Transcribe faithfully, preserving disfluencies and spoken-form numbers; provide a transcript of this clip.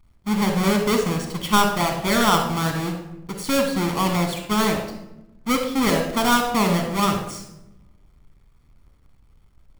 You have no business to chop that hair off, Marty. It serves you almost right. Look here, cut off home at once.